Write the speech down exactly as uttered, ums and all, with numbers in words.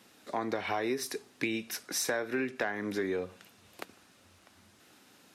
On the highest peaks several times a year.